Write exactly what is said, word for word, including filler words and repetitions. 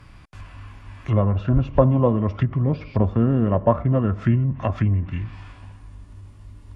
La versión española de los títulos procede de la página de Film Affinity.